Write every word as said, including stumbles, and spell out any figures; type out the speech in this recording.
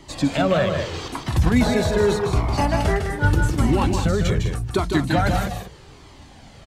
To L A. Three sisters, Jennifer comes with one surgeon, Doctor Garth.